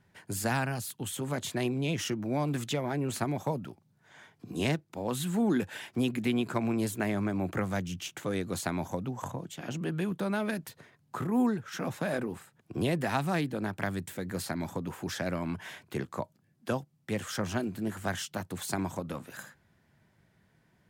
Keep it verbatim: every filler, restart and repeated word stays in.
zaraz usuwać najmniejszy błąd w działaniu samochodu. Nie pozwól nigdy nikomu nieznajomemu prowadzić twojego samochodu, chociażby był to nawet król szoferów. Nie dawaj do naprawy twojego samochodu fuszerom, tylko do pierwszorzędnych warsztatów samochodowych.